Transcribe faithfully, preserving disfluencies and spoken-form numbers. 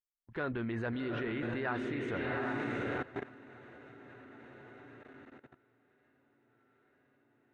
Aucun de mes amis et j'ai été assez seul.